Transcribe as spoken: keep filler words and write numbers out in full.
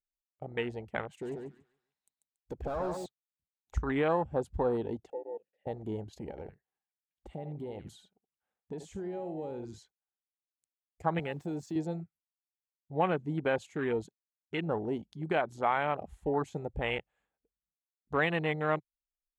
amazing chemistry. The Pels trio has played a total of ten games together. ten games. This trio was, coming into the season, one of the best trios in the league. You got Zion, a force in the paint. Brandon Ingram,